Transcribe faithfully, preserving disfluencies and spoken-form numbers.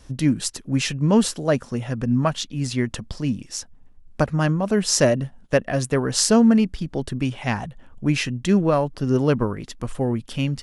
Deuced, we should most likely have been much easier to please. But my mother said that as there were so many people to be had, we should do well to deliberate before we came to